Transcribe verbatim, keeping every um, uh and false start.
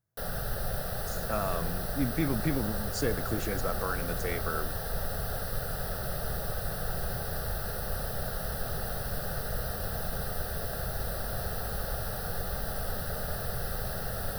Um, people people say the cliches about burning the tape are